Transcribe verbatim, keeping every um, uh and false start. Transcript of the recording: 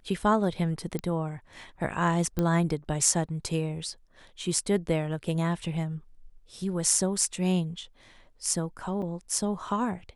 She followed him to the door, her eyes blinded by sudden tears. She stood there looking after him. He was so strange, so cold, so hard.